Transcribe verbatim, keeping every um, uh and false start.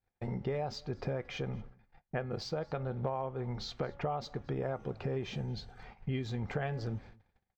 and gas detection, and the second involving spectroscopy applications using transit